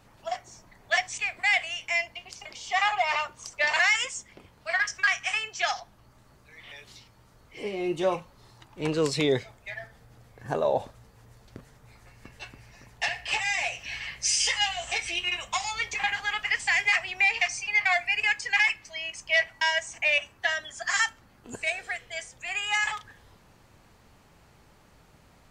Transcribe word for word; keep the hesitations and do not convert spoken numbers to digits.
let's let's get ready and do some shout-outs, guys. Where's my angel? There he is. Hey, Angel. Angel's here. Hello. Okay, so if you all enjoyed a little bit of something that we may have seen in our video tonight, please give us a thumbs up. Favorite this video.